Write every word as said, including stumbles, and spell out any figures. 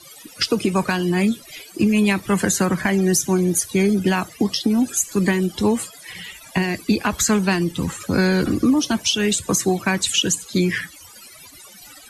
sztuki wokalnej imienia profesor Haliny Słonickiej dla uczniów, studentów i absolwentów. Można przyjść, posłuchać wszystkich